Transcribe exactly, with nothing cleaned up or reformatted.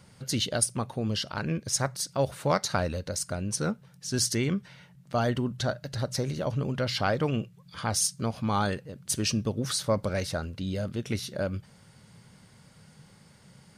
Hört sich erstmal komisch an. Es hat auch Vorteile, das ganze System, weil du ta- tatsächlich auch eine Unterscheidung hast nochmal zwischen Berufsverbrechern, die ja wirklich ähm,